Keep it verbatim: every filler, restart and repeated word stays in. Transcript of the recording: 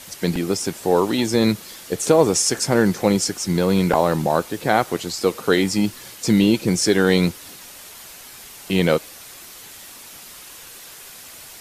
It's been delisted for a reason. It still has a six hundred twenty-six million dollars market cap, which is still crazy to me considering, you know,